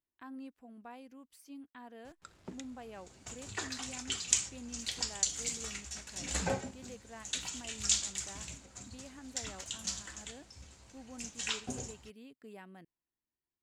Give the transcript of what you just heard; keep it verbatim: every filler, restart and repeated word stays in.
आंनि फंबाय रूप सिंह आरो मुम्बाइआव ग्रेट इन्डियान पेनिनसुलार रेलवेनि थाखाय गेलेग्रा इस्माइलनि अनगा बे हानजायाव आंहा आरो गुबुन गिदिर गेलेगिरि गैयामोन।